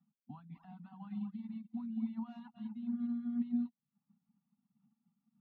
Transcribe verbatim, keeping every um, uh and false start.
وبأبويه لكل واحد منهم